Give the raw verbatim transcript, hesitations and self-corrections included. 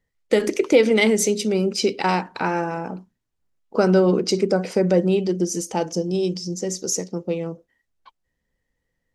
Tanto que teve, né, recentemente, a, a, quando o TikTok foi banido dos Estados Unidos, não sei se você acompanhou.